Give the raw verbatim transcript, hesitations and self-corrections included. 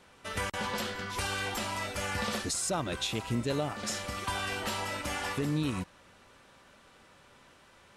The Summer Chicken Deluxe. The new